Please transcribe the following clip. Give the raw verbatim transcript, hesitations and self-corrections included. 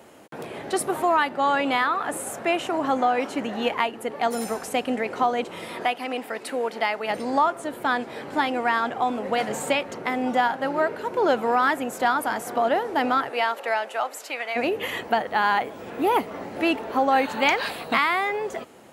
Just before I go now, a special hello to the Year eights at Ellenbrook Secondary College. They came in for a tour today. We had lots of fun playing around on the weather set, and uh, there were a couple of rising stars I spotted. They might be after our jobs, Tim and Emmy, but uh, yeah, big hello to them. And